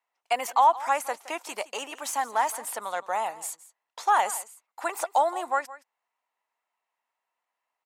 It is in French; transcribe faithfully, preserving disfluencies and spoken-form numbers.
And is all priced at fifty to eighty percent less than similar brands. Plus, Quince only works